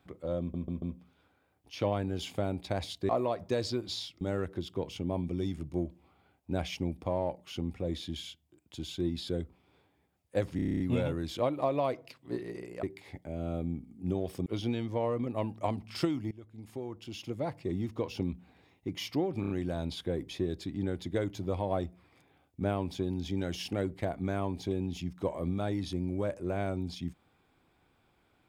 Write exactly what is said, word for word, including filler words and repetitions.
Um, China's fantastic. I like deserts. America's got some unbelievable national parks and places to see. So everywhere mm. is. I, I like um, North as an environment. I'm I'm truly looking forward to Slovakia. You've got some extraordinary landscapes here. To you know, to go to the high mountains, you know, snow-capped mountains. You've got amazing wetlands. You've